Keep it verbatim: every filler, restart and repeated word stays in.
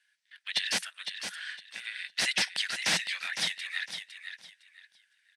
Macaristan, Macaristan. Ee, bize çok yakın hissediyorlar kendileri, kendileri, kendileri.